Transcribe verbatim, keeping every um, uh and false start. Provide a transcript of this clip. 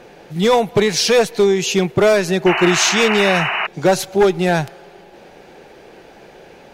днем, предшествующим празднику Крещения Господня,